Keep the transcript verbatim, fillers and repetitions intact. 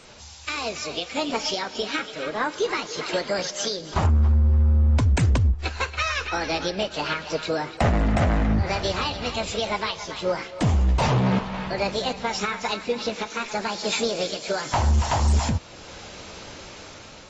Also, wir können das hier auf die Harte oder auf die weiche Tour durchziehen. Oder die mittelharte Tour. Oder die halbmittelschwere weiche Tour. Oder die etwas harte, ein Fünkchen vertragsweiche schwierige Tour.